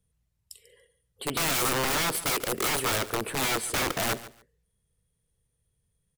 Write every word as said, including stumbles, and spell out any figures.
Today, the modern state of Israel controls some of